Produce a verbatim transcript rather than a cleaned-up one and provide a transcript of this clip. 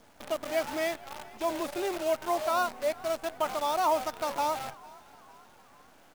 उत्तर प्रदेश में जो मुस्लिम वोटरों का एक तरह से बंटवारा हो सकता था,